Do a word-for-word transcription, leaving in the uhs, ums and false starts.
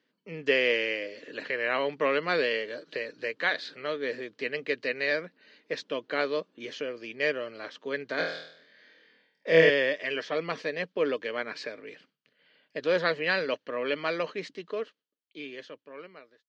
de le generaba un problema de, de, de cash, ¿no? Que tienen que tener estocado, y eso es dinero en las cuentas, eh, en los almacenes, pues lo que van a servir. Entonces, al final, los problemas logísticos y esos problemas de